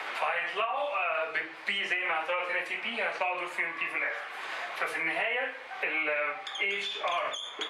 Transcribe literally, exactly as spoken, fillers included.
فهيطلعوا بي زي ما طلعت هنا في بي، هيطلعوا دول فيهم بي في الاخر. ففي النهايه ال اتش ار